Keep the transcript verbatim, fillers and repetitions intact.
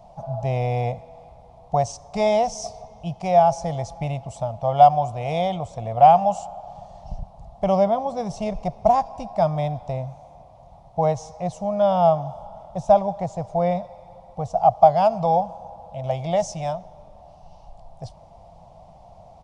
de, pues, qué es y qué hace el Espíritu Santo. Hablamos de Él, lo celebramos, pero debemos de decir que prácticamente, pues, es, una, es algo que se fue, pues, apagando en la iglesia.